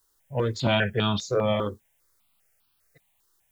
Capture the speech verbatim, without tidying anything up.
o in Champions.